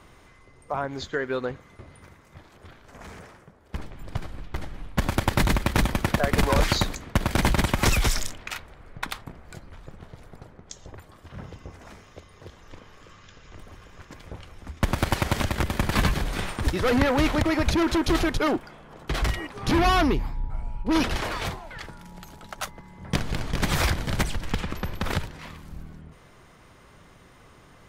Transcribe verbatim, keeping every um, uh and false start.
Behind this gray building. Tagged him once. He's right here, weak, weak, weak, weak, two, two, two, two, two! Two on me! Weak!